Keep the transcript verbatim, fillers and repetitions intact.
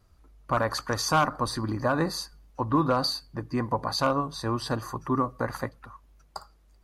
Para expresar posibilidades o dudas de tiempo pasado se usa el futuro perfecto.